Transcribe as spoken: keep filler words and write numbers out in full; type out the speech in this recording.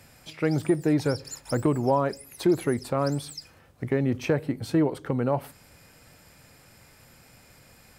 Strings, give these a, a good wipe two or three times. Again, you check, you can see what's coming off.